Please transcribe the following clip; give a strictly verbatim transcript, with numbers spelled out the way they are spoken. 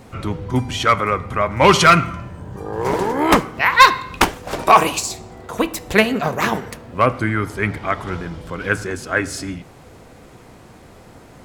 To poop shovel promotion! Ah! Boris, quit playing around. What do you think acronym for S S I C?